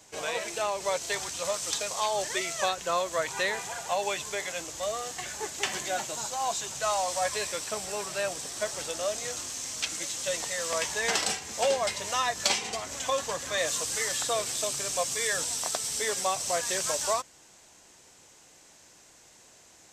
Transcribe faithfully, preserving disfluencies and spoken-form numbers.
Opie dog right there, which is one hundred percent all beef hot dog right there. Always bigger than the bun. We got the sausage dog right there. It's going to come loaded down with the peppers and onions. We get you taken care of right there. Or tonight, Oktoberfest, a beer soak, soaking in my beer, beer mop right there. My broth.